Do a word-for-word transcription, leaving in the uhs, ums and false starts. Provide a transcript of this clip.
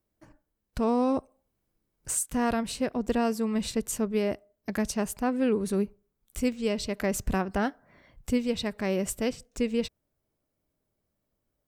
to staram się od razu myśleć sobie: Agaciasta, wyluzuj. Ty wiesz, jaka jest prawda, ty wiesz, jaka jesteś, ty wiesz,